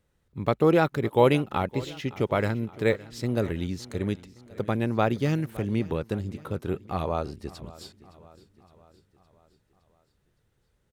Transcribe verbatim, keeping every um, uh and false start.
بطور اکھ recording artist چھِ چوپڑاہن ترٛےٚ سنگل ریلیز کٔرمٕتۍ تہٕ پننٮ۪ن واریاہن فلمی بٲتن ہٕنٛدِ خٲطرٕ آواز دِژمٕژ۔